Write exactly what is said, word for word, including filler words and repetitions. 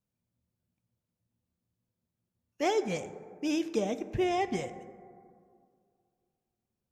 Baby, we've got a problem.